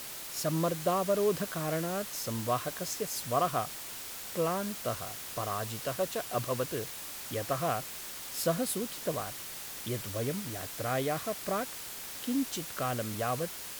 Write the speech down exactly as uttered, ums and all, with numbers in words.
सम्मर्दावरोधकारणात् संवाहकस्य स्वरः क्लान्तः पराजितः च अभवत् यतः सः सूचितवान् यत् वयं यात्रायाः प्राक् किञ्चित्कालं यावत्